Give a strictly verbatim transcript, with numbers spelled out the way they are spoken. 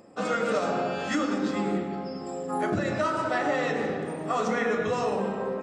Serves a eulogy and played thoughts in my head. I was ready to blow.